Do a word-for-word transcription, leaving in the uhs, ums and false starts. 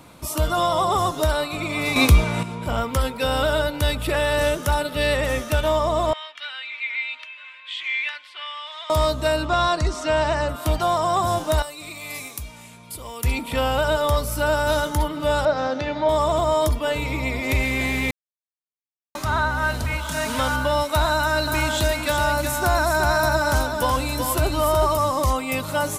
صدابایی همه که غرق گرابایی شیعت و دلبری صرف دابایی طوری که آسمون بنی مغبایی من با قلبی شکستم با این صدای خسته